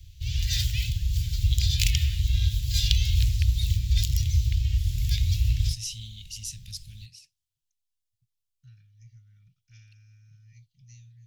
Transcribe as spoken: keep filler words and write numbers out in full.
No sé si, si sepas cuál es. Ah, déjame ver. Ah, equilibrio.